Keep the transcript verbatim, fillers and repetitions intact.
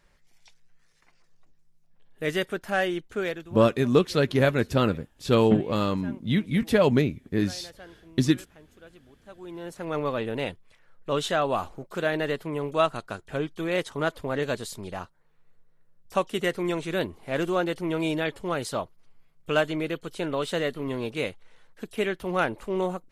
But it looks like you're having a ton of it. So um, you you tell me, is is it? 러시아와 우크라이나 대통령과 각각 별도의 전화 통화를 가졌습니다. 터키 대통령실은 에르도안 대통령이 이날 통화에서 블라디미르 푸틴 러시아 대통령에게 흑해를 통한 통로 확